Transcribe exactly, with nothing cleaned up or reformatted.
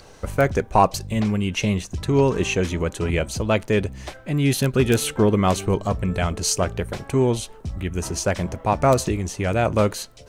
effect that pops in when you change the tool. It shows you what tool you have selected, and you simply just scroll the mouse wheel up and down to select different tools. We'll give this a second to pop out so you can see how that looks.